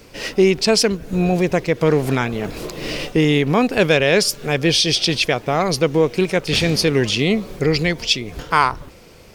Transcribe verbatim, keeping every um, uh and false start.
I czasem mówię takie porównanie. I Mount Everest, najwyższy szczyt świata, zdobyło kilka tysięcy ludzi różnej płci. A